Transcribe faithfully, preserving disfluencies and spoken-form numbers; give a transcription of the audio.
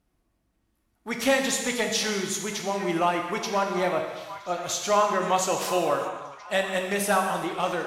We can't just pick and choose which one we like, which one we have a, a, a stronger muscle for, and, and miss out on the other.